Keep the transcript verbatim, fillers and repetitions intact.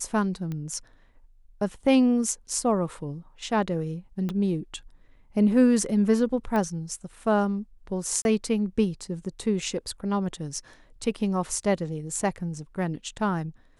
phantoms, of things sorrowful, shadowy, and mute, in whose invisible presence the firm, pulsating beat of the two ships' chronometers, ticking off steadily the seconds of Greenwich time,